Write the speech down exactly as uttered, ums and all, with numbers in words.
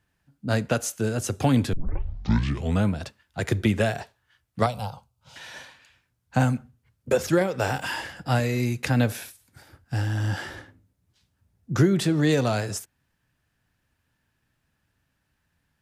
Like that's the that's the point of Digital Nomad. I could be there right now. Um, but throughout that, I kind of uh, grew to realize